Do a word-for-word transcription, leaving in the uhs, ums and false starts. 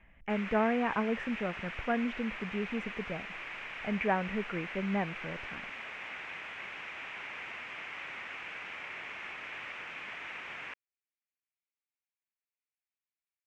and Darya Alexandrovna plunged into the duties of the day, and drowned her grief in them for a time.